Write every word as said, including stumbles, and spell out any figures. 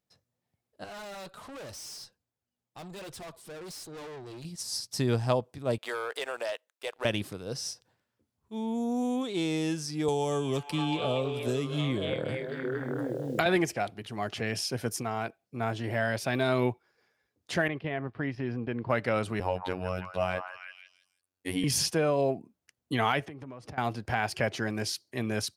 Uh, Chris, I'm going to talk very slowly to help like your internet get ready for this. Who is your rookie of the year? I think it's got to be Jamar Chase if it's not Najee Harris. I know training camp and preseason didn't quite go as we hoped it would, but he's still, you know, I think the most talented pass catcher in this in this